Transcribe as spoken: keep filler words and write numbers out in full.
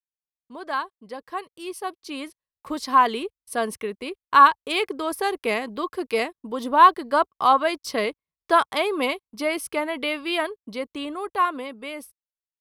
मुदा जखन ई सब चीज खुशहाली, संस्कृति आ एक दोसर केँ दुःखकेँ बुझबाक गप अबैत छै तँ एहिमे जे स्कैनेडेवियन जे तीनूटा मे बेस